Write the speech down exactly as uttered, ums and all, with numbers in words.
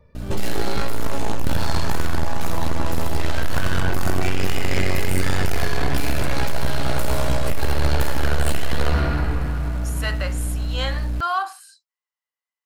setecientos